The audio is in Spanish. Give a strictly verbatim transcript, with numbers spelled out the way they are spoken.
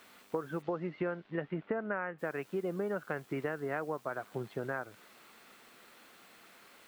Por su posición, la cisterna alta requiere menos cantidad de agua para funcionar.